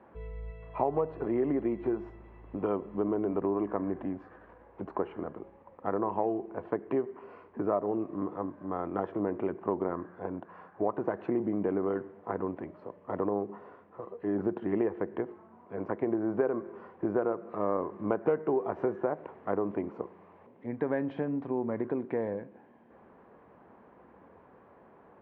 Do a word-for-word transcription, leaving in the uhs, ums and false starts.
How much really reaches the women in the rural communities? It's questionable. I don't know how effective is our own um, uh, national mental health program, and what is actually being delivered. I don't think so. I don't know, uh, is it really effective? And second is, is there a, is there a uh, method to assess that? I don't think so. Intervention through medical care